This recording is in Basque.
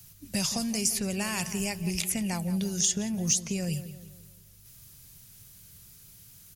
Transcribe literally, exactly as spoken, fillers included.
Bejon deizuela ardiak biltzen lagundu duzuen guztioi.